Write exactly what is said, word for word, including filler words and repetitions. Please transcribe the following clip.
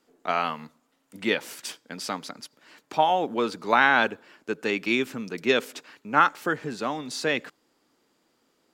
um, gift in some sense. Paul was glad that they gave him the gift, not for his own sake,